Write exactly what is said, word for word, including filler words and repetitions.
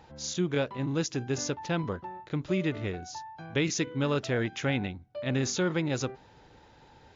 Suga enlisted this September, completed his basic military training, and is serving as a